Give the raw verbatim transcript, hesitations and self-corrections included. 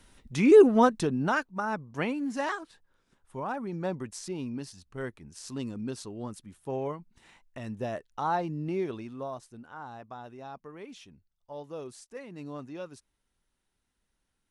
Do you want to knock my brains out? For I remembered seeing Missus Perkins sling a missile once before, and that I nearly lost an eye by the operation, although standing on the other side.